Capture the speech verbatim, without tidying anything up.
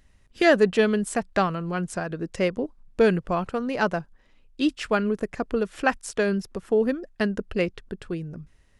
Here the Germans sat down on one side of the table, Bonaparte on the other, each one with a couple of flat stones before him and the plate between them.